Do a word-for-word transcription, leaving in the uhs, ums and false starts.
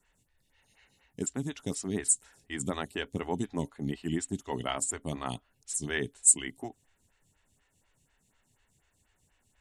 Estetička svijest, izdanak je prvobitnog nihilističkog rascepa na svet sliku,